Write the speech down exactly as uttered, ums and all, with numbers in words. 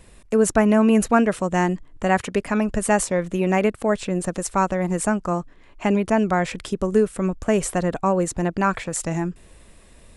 It was by no means wonderful, then, that after becoming possessor of the united fortunes of his father and his uncle, Henry Dunbar should keep aloof from a place that had always been obnoxious to him.